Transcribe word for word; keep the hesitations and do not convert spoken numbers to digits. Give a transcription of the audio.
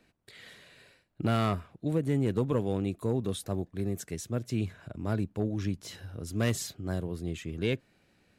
Na uvedenie dobrovoľníkov do stavu klinickej smrti mali použiť zmes najrôznejších liekov.